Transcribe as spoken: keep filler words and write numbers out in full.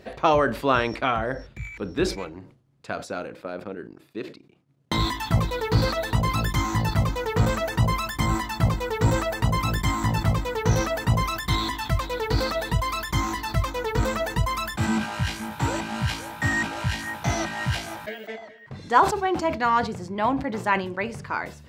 powered flying car, but this one tops out at five hundred fifty. Delta Wing Technologies is known for designing race cars,